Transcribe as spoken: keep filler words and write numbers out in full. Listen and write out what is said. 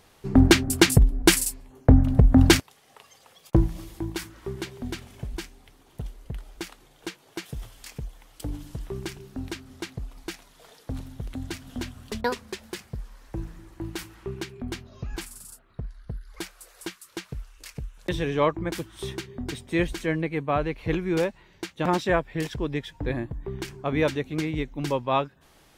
No. इस resort में कुछ स्टेयर्स चढ़ने के बाद एक हिल व्यू है जहाँ से आप हिल्स को देख सकते हैं। अभी आप देखेंगे ये कुंभा बाग